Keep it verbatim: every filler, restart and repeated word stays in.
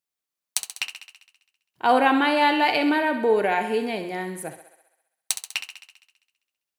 Aora ma Yala ema rabora ahinya e Nyanza.